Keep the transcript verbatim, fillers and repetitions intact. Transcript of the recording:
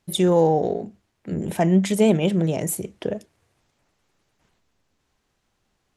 就嗯，反正之间也没什么联系。对，